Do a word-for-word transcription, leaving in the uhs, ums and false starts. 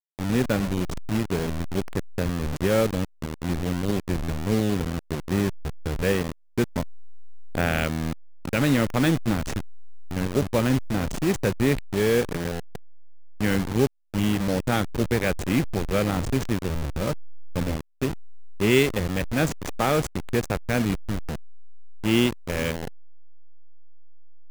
On est dans le dossier de groupe Capital Média, donc les journaux, les journaux, le Montréal, le Soleil, et ainsi de suite. Bon. Euh, évidemment, il y a un problème financier. Il y a un gros problème financier, c'est-à-dire que euh, il y a un groupe qui est monté en coopérative pour relancer ces journaux-là, comme on le sait. Et euh, maintenant, ce qui se passe, c'est que ça prend des sous. Et euh,